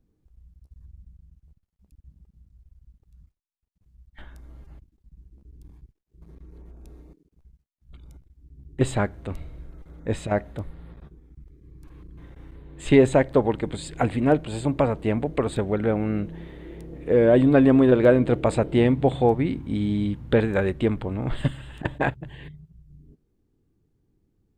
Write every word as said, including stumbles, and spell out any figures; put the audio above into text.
Exacto, exacto. Sí, exacto, porque pues al final pues es un pasatiempo, pero se vuelve un... eh, hay una línea muy delgada entre pasatiempo, hobby y pérdida de tiempo, ¿no?